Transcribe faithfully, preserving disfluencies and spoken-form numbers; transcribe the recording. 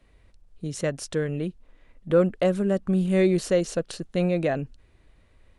he said sternly. "Don't ever let me hear you say such a thing again."